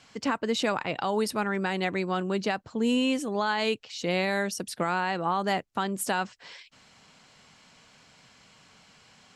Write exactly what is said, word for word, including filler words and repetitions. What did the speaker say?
the top of the show, I always want to remind everyone, would you please like, share, subscribe, all that fun stuff.